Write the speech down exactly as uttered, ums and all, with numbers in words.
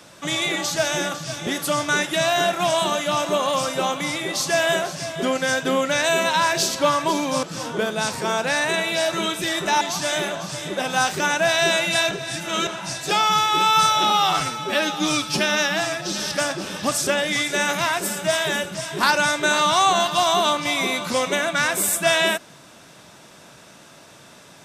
میشه بی تو مگه رویا رویا میشه دونه دونه عشقامون بالاخره یه روزی دشه بالاخره یه روزی جان بگو که عشق حسین هسته حرم آقا میکنه مسته